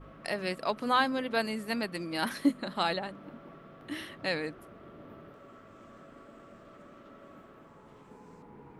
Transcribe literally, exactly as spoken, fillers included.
Evet, Oppenheimer'ı ben izlemedim ya halen. Evet.